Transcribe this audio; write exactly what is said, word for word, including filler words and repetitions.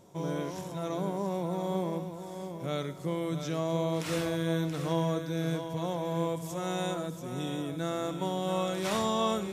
خراب هر کجا بنهاده پا فتحی نمایان